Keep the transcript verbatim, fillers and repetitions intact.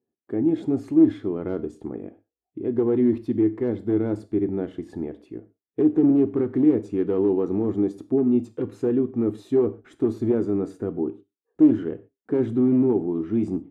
Конечно, слышала, радость моя. Я говорю их тебе каждый раз перед нашей смертью. Это мне проклятие дало возможность помнить абсолютно все, что связано с тобой. Ты же каждую новую жизнь